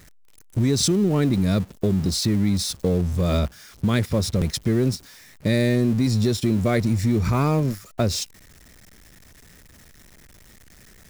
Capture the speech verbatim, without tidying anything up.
We are soon winding up on the series of uh, My First Time Experience, and this is just to invite, if you have a